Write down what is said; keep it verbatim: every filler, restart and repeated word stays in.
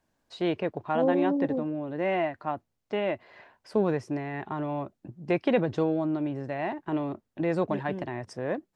し、結構体に合ってるとおー、思うので、買って、そうですね、あの、できれば常温の水で、あの、冷蔵庫に入ってうんうん。ないやつ。